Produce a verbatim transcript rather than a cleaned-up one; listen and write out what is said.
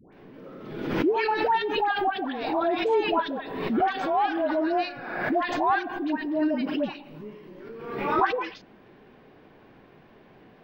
और ऐसे ही